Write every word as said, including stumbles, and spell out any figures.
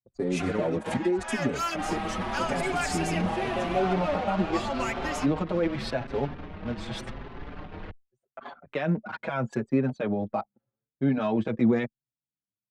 She had only a few days to live. You look at the way we set up, and it's just, again, I can't sit here and say, well, that, who knows, that they work